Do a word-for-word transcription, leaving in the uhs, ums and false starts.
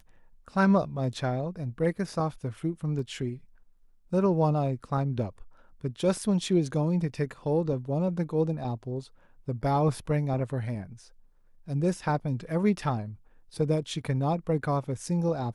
"Climb up, my child, and break us off the fruit from the tree." Little One-Eye climbed up, but just when she was going to take hold of one of the golden apples, the bough sprang out of her hands. And this happened every time, so that she could not break off a single apple.